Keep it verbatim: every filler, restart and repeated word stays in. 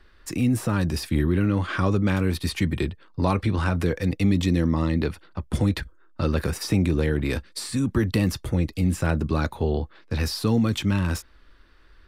It's inside the sphere. We don't know how the matter is distributed. A lot of people have their, an image in their mind of a point, uh, like a singularity, a super dense point inside the black hole that has so much mass